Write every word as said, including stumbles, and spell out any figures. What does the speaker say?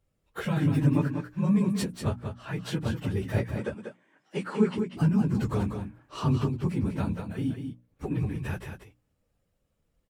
ꯀ꯭ꯔꯥꯏꯝꯒꯤꯗꯃꯛ ꯃꯃꯤꯡ ꯆꯠꯄ ꯍꯥꯏꯗ꯭ꯔꯕꯥꯗꯀꯤ ꯂꯩꯀꯥꯏ ꯑꯃꯗ ꯑꯩꯈꯣꯏꯒꯤ ꯑꯅꯧꯕ ꯗꯨꯀꯥꯟ ꯍꯥꯡꯗꯣꯛꯄꯒꯤ ꯃꯇꯥꯡꯗ ꯑꯩ ꯄꯨꯛꯅꯤꯡ ꯂꯩꯇꯥꯗꯦ꯫